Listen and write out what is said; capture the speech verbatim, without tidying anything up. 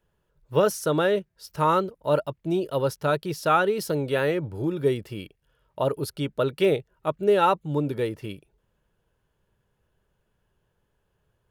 वह समय, स्थान, और अपनी अवस्था की सारी संज्ञाएँ भूल गई थी, और उसकी पलकें, अपने आप मुंद गई थी.